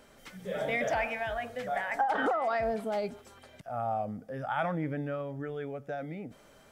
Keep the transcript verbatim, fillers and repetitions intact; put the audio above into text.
They were talking about like the back. Oh, I was like, um, I don't even know really what that means.